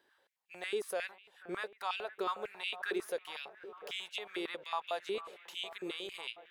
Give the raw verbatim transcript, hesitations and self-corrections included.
नहीं सर, मैं कल कम्म नेईं करी सकेआ की जे मेरे बाबा जी ठीक नेईं हे।